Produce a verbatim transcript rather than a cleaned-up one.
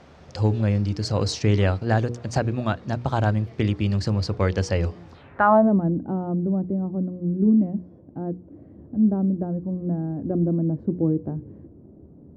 at home ngayon dito sa Australia. Lalo't at sabi mo nga, napakaraming Pilipinong sumusuporta sa'yo. Tama naman, um, dumating ako nung Lunes at ang dami-dami kong naramdaman na suporta.